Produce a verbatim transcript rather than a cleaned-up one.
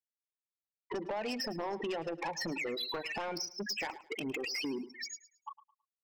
The bodies of all the other passengers were found strapped in their seats.